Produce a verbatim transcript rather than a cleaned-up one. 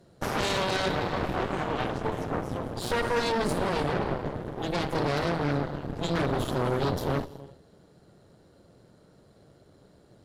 Circling was one. I got the letter and you know the story, too.